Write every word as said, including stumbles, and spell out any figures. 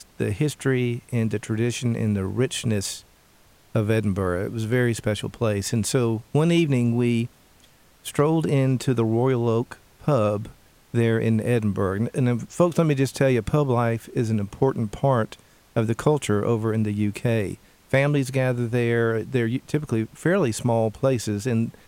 the history and the tradition and the richness of Edinburgh. It was a very special place. And so one evening we strolled into the Royal Oak pub there in Edinburgh. And, and folks, let me just tell you, pub life is an important part of the culture over in the U K. Families gather there. They're typically fairly small places, and